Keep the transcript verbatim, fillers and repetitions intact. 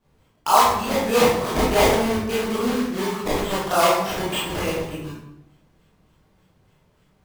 Auch wir werden den berühmten Luft- und Verbrauchsschutz beschäftigen.